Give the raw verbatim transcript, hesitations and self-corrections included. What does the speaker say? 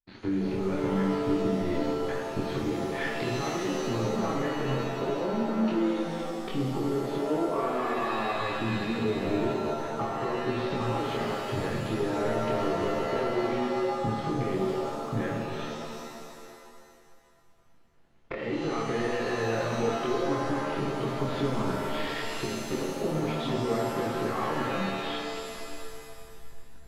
Funciona. Tem que ter um combustível artificial, né?